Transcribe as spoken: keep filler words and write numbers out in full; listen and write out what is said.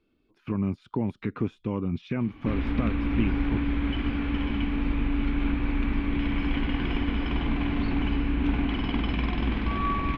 från den skånska kuststaden känd för stark sprit och